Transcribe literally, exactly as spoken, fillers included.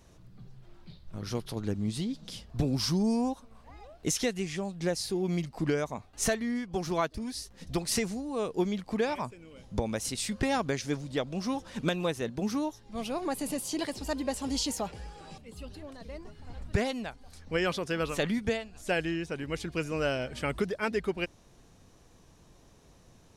J'entends de la musique. Bonjour. Est-ce qu'il y a des gens de l'assaut aux mille couleurs? Salut, bonjour à tous. Donc c'est vous euh, aux mille couleurs? Ouais, ouais. Bon bah c'est super, bah, je vais vous dire bonjour. Mademoiselle, bonjour. Bonjour, moi c'est Cécile, responsable du bassin d'Ichy-Soix. Et surtout on a Ben. Ben. Oui, enchanté Benjamin. Salut Ben. Salut, salut, moi je suis le président, de la... je suis un, co... un des coprésidents.